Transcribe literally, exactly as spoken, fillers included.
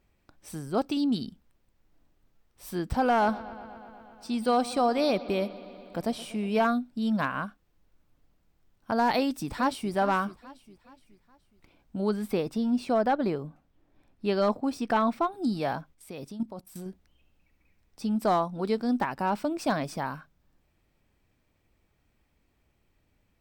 持续低迷。除脱了建造小台壁搿只选项以外，阿拉还有其他选择伐？我是财经小 W， 一个欢喜讲方言的财经博主。今朝我就跟大家分享一下